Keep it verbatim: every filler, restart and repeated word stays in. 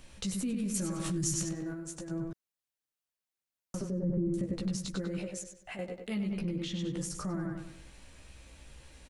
deceive yourself and stay that still. Possibility that Mister Grey has had any connection with this crime.